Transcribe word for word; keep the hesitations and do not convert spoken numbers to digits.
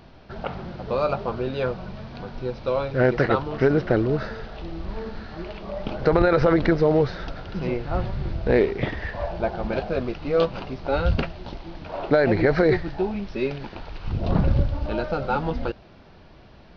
A toda la familia, aquí estoy, aquí ahorita estamos. Que prende esta luz. De todas maneras saben quién somos. Sí. Eh. La camioneta de mi tío, aquí está. La de mi jefe. Sí. En esta andamos para